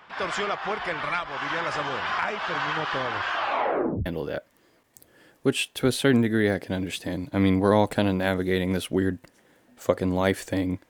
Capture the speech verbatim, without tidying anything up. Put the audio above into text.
Torció la puerca en rabo, diría la sabor. Ahí terminó todo. Handle that. Which, to a certain degree, I can understand. I mean, we're all kind of navigating this weird fucking life thing